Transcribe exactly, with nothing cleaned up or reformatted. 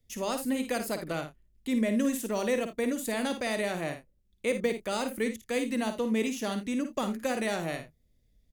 ਵਿਸ਼ਵਾਸ ਨਹੀਂ ਕਰ ਸਕਦਾ ਕਿ ਮੈਨੂੰ ਇਸ ਰੌਲੇ ਰੱਪੇ ਨੂੰ ਸਹਿਣਾ ਪੈ ਰਿਹਾ ਹੈ! ਇਹ ਬੇਕਾਰ ਫਰਿੱਜ ਕਈ ਦਿਨਾਂ ਤੋਂ ਮੇਰੀ ਸ਼ਾਂਤੀ ਨੂੰ ਭੰਗ ਕਰ ਰਿਹਾ ਹੈ!